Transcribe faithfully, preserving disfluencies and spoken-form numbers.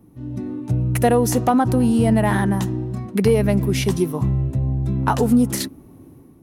kterou si pamatují jen rána, kdy je venku šedivo a uvnitř